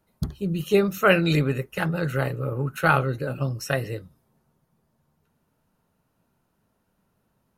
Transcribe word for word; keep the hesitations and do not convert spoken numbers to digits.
He became friendly with a camel driver who travelled alongside him.